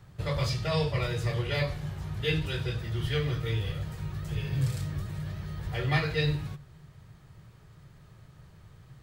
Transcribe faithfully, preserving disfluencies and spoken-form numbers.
Capacitados para desarrollar dentro de esta institución nuestra idea. Eh, al margen